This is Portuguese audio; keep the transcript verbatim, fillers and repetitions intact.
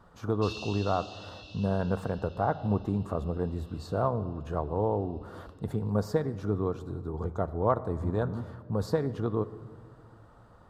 jogadores de qualidade na, na frente de ataque, o Moutinho, que faz uma grande exibição, o Jaló, o, enfim, uma série de jogadores, do Ricardo Horta, é evidente, uma série de jogadores...